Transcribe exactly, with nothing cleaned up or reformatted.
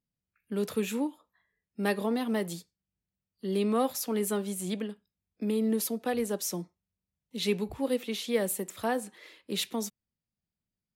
L'autre jour, ma grand-mère m'a dit « Les morts sont les invisibles, mais ils ne sont pas les absents ». J'ai beaucoup réfléchi à cette phrase et je pense